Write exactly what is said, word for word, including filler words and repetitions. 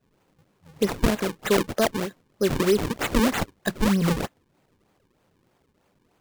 His brother, George Butler, was the racist famous opinionist.